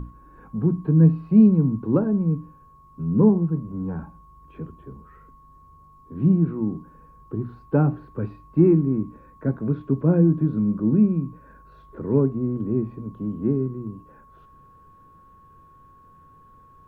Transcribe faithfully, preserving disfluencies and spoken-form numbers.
будто на синем плане нового дня чертеж. Вижу, привстав с постели, как выступают из мглы строгие лесенки елей,